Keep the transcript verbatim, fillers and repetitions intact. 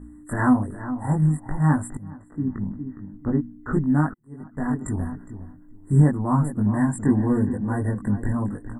Valley had his past in keeping, but it could not give it back to him. He had lost the master word that might have compelled it.